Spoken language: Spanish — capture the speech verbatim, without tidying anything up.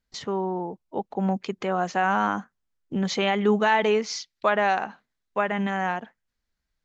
o, o como que te vas a, no sé, a lugares para, para nadar.